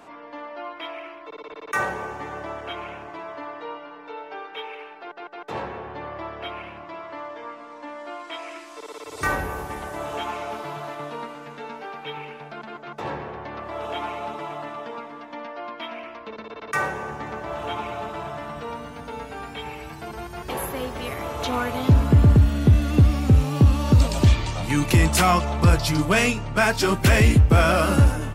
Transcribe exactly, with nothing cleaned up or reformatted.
Jordan. You can talk, but you ain't about your paper.